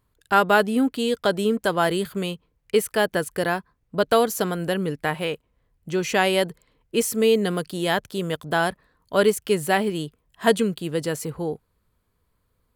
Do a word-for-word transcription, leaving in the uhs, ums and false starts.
آبادیوں کی قدیم تواریخ میں اس کا تذکرہ بطور سمندر ملتا ہے جو شاید اس میں نمکیات کی مقدار اور اس کے ظاہری حجم کی وجہ سے ہو۔